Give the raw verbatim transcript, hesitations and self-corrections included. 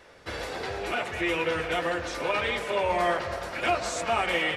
Left fielder number twenty-four, Yasmani